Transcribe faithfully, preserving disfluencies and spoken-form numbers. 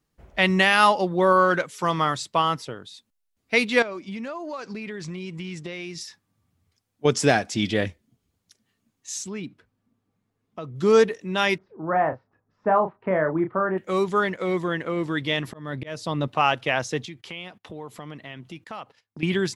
And now a word from our sponsors. Hey, Joe, you know what leaders need these days? What's that, T J? Sleep. A good night's rest. Self-care. We've heard it over and over and over again from our guests on the podcast that you can't pour from an empty cup. Leaders